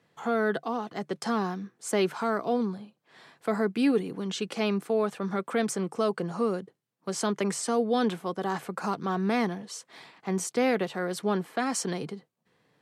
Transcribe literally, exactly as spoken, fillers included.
heard aught at the time, save her only, for her beauty when she came forth from her crimson cloak and hood was something so wonderful that I forgot my manners, and stared at her as one fascinated.